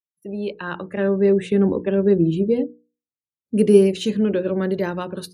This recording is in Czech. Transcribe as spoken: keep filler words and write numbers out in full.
a okrajově už jenom okrajově výživě, kdy všechno dohromady dává prostě